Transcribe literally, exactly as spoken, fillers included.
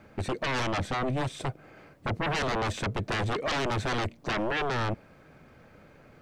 pitäisi aina syrjässä ja puhelimessa pitäisi aina selittää nenään.